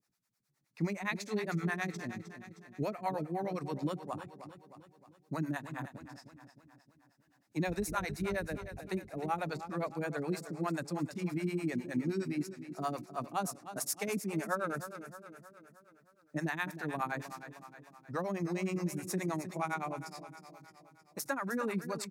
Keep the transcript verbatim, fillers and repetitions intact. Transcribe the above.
Can we actually imagine what our world would look like when that happens? You know, this idea that I think a lot of us grew up with, or at least the one that's on T V and, and movies, of, of us escaping Earth in the afterlife, growing wings and sitting on clouds. It's not really what